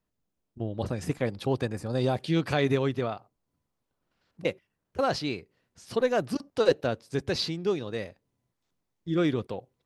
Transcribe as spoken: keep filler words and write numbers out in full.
もうまさに世界の頂点ですよね、野球界でおいては。で、ただし、それがずっとやったら絶対しんどいので、いろいろと。